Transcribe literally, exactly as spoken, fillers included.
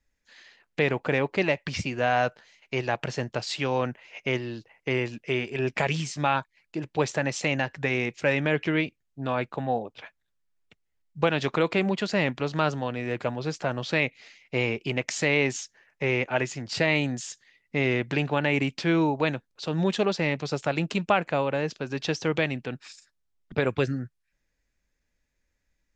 pero creo que la epicidad, eh, la presentación, el, el, eh, el carisma, el puesta en escena de Freddie Mercury, no hay como otra. Bueno, yo creo que hay muchos ejemplos más, Moni. Digamos, está, no sé, eh, In Excess, eh, Alice in Chains, eh, Blink ciento ochenta y dos. Bueno, son muchos los ejemplos, hasta Linkin Park ahora después de Chester Bennington. Pero pues